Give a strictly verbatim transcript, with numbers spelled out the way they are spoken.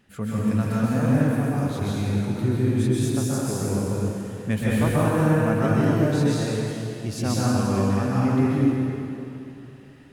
Från internationella fasier på Kulhusets stadsråd med författaren Maria Seck i samarbete med Annie.